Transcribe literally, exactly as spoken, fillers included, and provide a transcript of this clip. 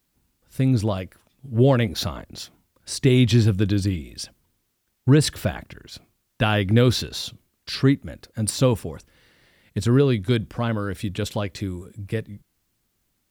Things like warning signs, stages of the disease, risk factors, diagnosis, treatment, and so forth. It's a really good primer if you'd just like to get